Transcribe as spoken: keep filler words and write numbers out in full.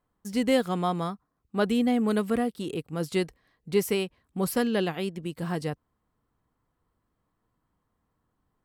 مسجد غمامہ مدینہ منورہ کی ایک مسجد جسے مصلی العید بھی کہا جاتا